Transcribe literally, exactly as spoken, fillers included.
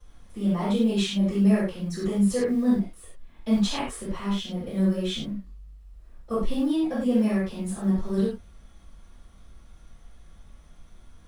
the imagination of the Americans within certain limits and checks the passion of innovation. Opinion of the Americans on the political